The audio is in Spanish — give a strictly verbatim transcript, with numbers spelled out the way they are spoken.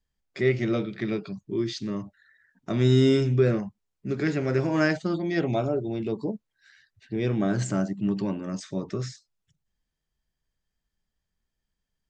Qué, qué loco, qué loco. Uy, no. A mí, bueno, nunca se me dejó una vez todo con mi hermana, algo muy loco. Que mi hermana estaba así como tomando unas fotos.